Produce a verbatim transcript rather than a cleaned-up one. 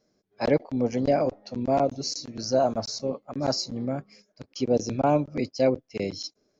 Ariko umujinya utuma dusubiza amaso inyuma tukibaza impamvu icyawuteye.